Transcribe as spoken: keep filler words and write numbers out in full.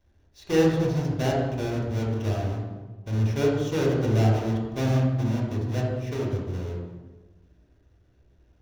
Scarce was his back turned toward John, when the short sword of the latter was pointed beneath his left shoulder blade.